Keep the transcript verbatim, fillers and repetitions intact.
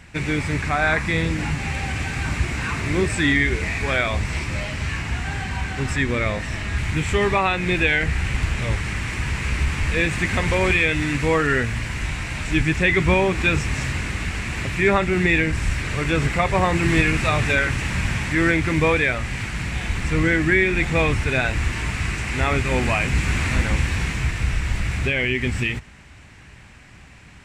Gonna do some kayaking. We'll see what else. We'll see what else. The shore behind me there oh, is the Cambodian border. So if you take a boat just a few hundred meters or just a couple hundred meters out there, you're in Cambodia. So we're really close to that. Now it's all white. I know. There you can see.